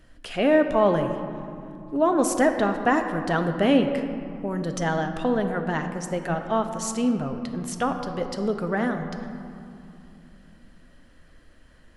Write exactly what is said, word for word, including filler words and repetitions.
"Care, Polly! You almost stepped off backward down the bank," warned Adela, pulling her back as they got off the steamboat and stopped a bit to look around.